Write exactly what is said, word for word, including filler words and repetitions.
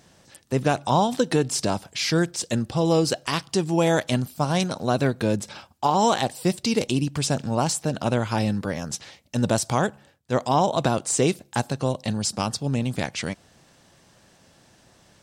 They've got all the good stuff, shirts and polos, activewear, and fine leather goods, all at fifty to eighty percent less than other high-end brands. And the best part? They're all about safe, ethical, and responsible manufacturing.